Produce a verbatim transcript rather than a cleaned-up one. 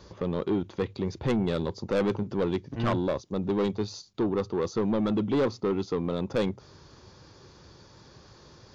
för några utvecklingspengar eller något sånt. Jag vet inte vad det riktigt mm. kallas, men det var inte stora stora summor, men det blev större summor än tänkt.